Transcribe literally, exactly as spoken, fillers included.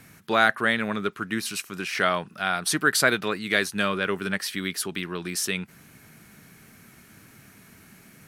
Black Rain and one of the producers for the show. Uh, I'm super excited to let you guys know that over the next few weeks we'll be releasing